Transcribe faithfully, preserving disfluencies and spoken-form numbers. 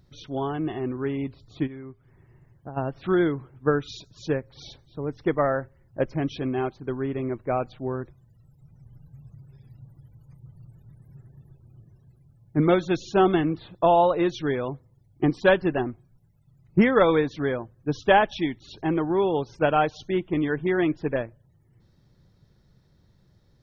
verse one and read to uh, through verse six. So let's give our attention now to the reading of God's Word. And Moses summoned all Israel and said to them, "Hear, O Israel, the statutes and the rules that I speak in your hearing today.